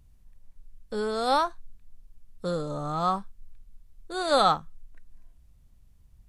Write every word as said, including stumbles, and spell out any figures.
鹅，鹅，鹅。